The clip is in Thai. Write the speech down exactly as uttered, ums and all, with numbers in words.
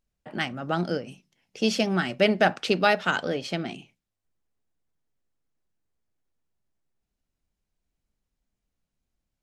ไหนมาบ้างเอ่ยที่เชียงใหม่เป็นแบบทริปไหว้พระเอ่ยใช่ไหม